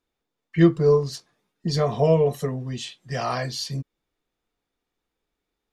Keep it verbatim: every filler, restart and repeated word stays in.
Pupils is a hole through which the eyes see.